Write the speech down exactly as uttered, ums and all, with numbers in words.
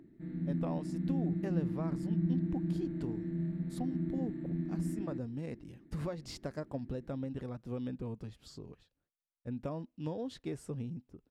Então, se tu elevares um, um pouquinho, só um pouco acima da média, tu vais destacar completamente relativamente a outras pessoas. Então, não esqueçam isso.